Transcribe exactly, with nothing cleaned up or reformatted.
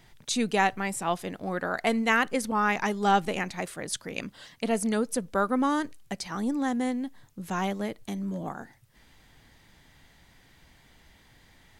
to get myself in order. And that is why I love the anti-frizz cream. It has notes of bergamot, Italian lemon, violet, and more.